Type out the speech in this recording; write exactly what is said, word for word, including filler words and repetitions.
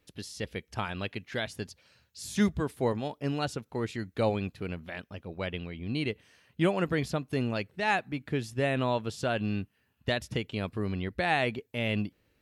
specific time, like a dress that's super formal, unless, of course, you're going to an event like a wedding where you need it. You don't want to bring something like that because then all of a sudden that's taking up room in your bag and